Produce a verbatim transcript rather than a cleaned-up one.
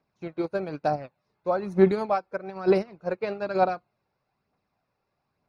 चींटियों से मिलता है। तो आज इस वीडियो में बात करने वाले हैं घर के अंदर अगर आप